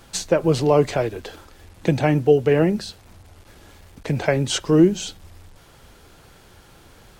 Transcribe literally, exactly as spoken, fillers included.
that was located contained ball bearings, contained screws,